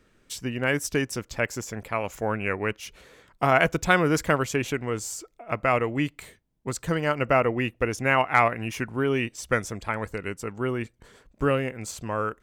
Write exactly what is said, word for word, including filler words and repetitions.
to the United States of Texas and California, which uh, at the time of this conversation was about a week, was coming out in about a week, but is now out, and you should really spend some time with it. It's a really brilliant and smart